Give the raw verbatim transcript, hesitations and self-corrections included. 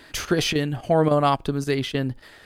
nutrition, hormone optimization,